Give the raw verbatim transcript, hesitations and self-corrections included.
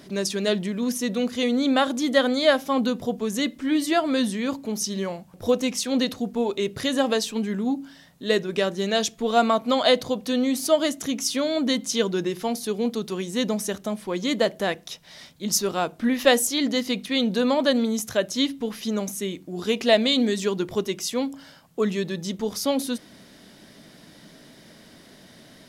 national du loup s'est donc réuni mardi dernier afin de proposer plusieurs mesures conciliant protection des troupeaux et préservation du loup. L'aide au gardiennage pourra maintenant être obtenue sans restriction. Des tirs de défense seront autorisés dans certains foyers d'attaque. Il sera plus facile d'effectuer une demande administrative pour financer ou réclamer une mesure de protection. Au lieu de dix pour cent, ce